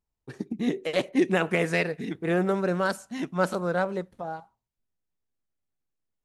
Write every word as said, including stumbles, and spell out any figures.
Eh, no puede ser, pero es un nombre más, más adorable para...